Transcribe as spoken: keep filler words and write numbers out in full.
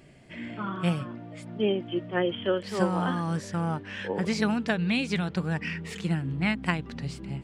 あええ、明治大正昭和。そうそう。私本当は明治の男が好きなのね、タイプとして。